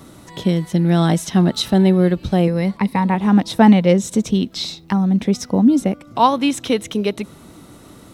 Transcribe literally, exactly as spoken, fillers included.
kids and realized how much fun they were to play with. I found out how much fun it is to teach elementary school music. All these kids can get to